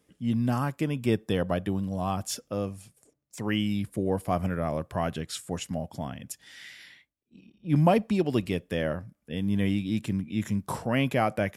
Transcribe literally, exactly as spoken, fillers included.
You're not going to get there by doing lots of three, four, five hundred dollar projects for small clients. You might be able to get there, and you know you, you can you can crank out that